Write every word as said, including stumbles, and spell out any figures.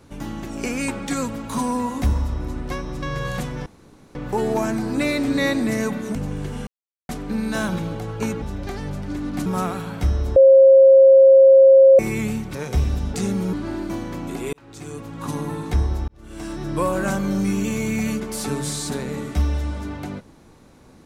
Iduku wanene nam itma idim iduku but I need to say